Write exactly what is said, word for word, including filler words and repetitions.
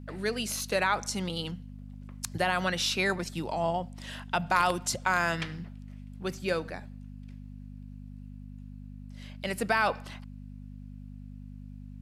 really stood out to me that I want to share with you all about um, with yoga. And it's about